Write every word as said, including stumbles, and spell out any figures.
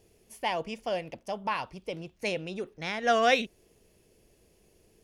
แซวพี่เฟิร์นกับเจ้าบ่าวพี่เจมมี่เจมไม่หยุดแน่เลย